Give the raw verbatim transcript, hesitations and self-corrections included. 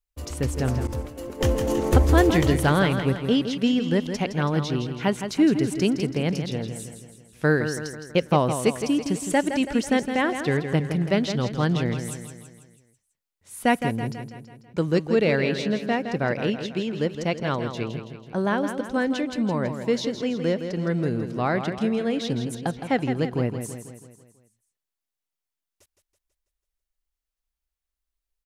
system. A plunger designed with H V lift technology has two distinct advantages. First, it falls sixty to seventy percent faster than conventional plungers. Second, the liquid aeration effect of our H V lift technology allows the plunger to more efficiently lift and remove large accumulations of heavy liquids.